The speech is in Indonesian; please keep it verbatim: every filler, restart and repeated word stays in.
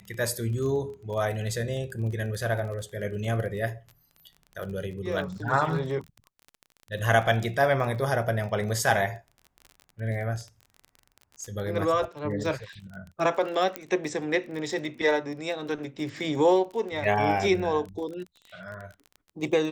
kita setuju bahwa Indonesia ini kemungkinan besar akan lolos Piala Dunia berarti ya tahun dua ribu dua puluh enam. Ya, dan harapan kita memang itu harapan yang paling besar ya. Benar nggak Mas? Sebagai Benar banget, harapan besar. Harapan banget kita bisa melihat Indonesia di Piala Dunia nonton di T V, walaupun ya, ya mungkin nah. walaupun nah. di Piala